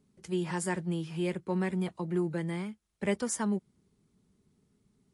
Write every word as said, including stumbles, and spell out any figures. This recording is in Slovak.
odvetví hazardných hier pomerne obľúbené, preto sa mu